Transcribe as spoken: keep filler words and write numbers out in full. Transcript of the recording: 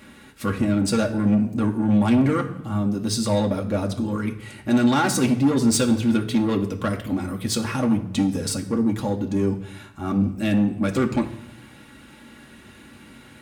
for him. And so that rem- the reminder um, that this is all about God's glory. And then lastly, he deals in seven through thirteen really with the practical matter. Okay, so how do we do this? Like, what are we called to do? Um, and my third point